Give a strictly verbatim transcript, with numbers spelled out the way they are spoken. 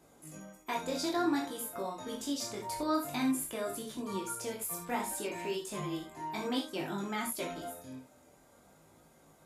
At Digital Monkey School, we teach the tools and skills you can use to express your creativity and make your own masterpiece.